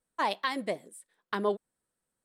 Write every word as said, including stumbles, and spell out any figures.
Hi, I'm Biz. I'm a